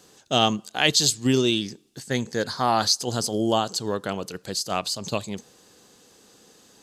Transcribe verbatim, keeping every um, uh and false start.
Um, I just really think that Haas still has a lot to work on with their pit stops. I'm talking